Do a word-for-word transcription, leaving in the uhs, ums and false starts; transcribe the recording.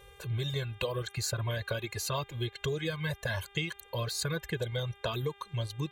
million dollar की सरमायाकारी के साथ विक्टोरिया में तहकीक और सनत के दरमियान ताल्लुक मजबूत